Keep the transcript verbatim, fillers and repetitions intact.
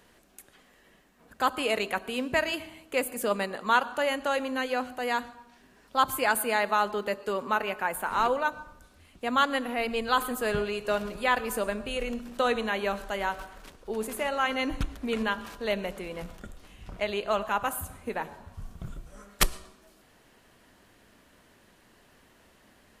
Kati-Erika Timperi, Keski-Suomen Marttojen toiminnanjohtaja, lapsiasiainvaltuutettu Maria-Kaisa Aula ja Mannerheimin Lastensuojeluliiton Järvi-Suomen piirin toiminnanjohtaja, uusi sellainen, Minna Lemmetyinen. Eli olkaapas hyvä.